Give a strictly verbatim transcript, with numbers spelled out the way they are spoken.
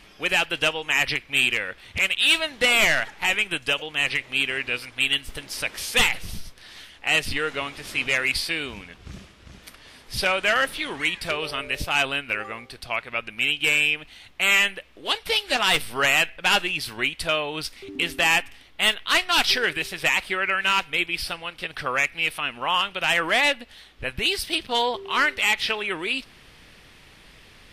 without the double magic meter. And even there, having the double magic meter doesn't mean instant success, as you're going to see very soon. So there are a few retos on this island that are going to talk about the minigame, and one thing that I've read about these retos is that, and I'm not sure if this is accurate or not, maybe someone can correct me if I'm wrong, but I read that these people aren't actually re-